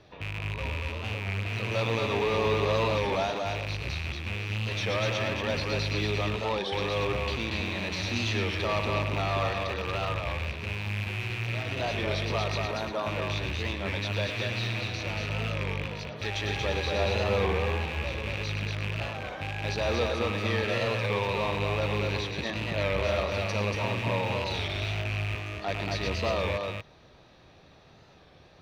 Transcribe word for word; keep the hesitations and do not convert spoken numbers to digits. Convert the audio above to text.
The level of the world low, restless. The charging, restless mute on the voice road, keening in a seizure of turbulent power to the railroad. Fabulous plots of landowners and dream unexpected. Ditches by the side of the road. As I look from here to Elko along the level of this pin parallel to telephone poles, I can see above